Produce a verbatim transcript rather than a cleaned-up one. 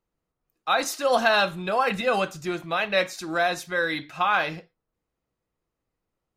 I still have no idea what to do with my next Raspberry Pi.